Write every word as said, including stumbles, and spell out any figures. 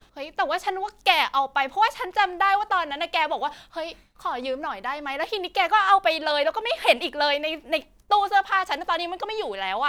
เฮ้ยแต่ว่าฉันว่าแกเอาไปเพราะว่าฉันจำได้ว่าตอนนั้นนะแกบอกว่าเฮ้ยขอยืมหน่อยได้ไหมแล้วทีนี้แกก็เอาไปเลยแล้วก็ไม่เห็นอีกเลยในในตู้เสื้อผ้าฉันตอนนี้มันก็ไม่อยู่แล้วอะ